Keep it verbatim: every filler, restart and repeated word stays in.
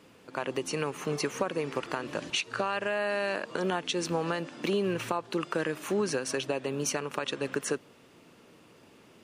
care deține o funcție foarte importantă și care în acest moment, prin faptul că refuză să-și dea demisia, nu face decât să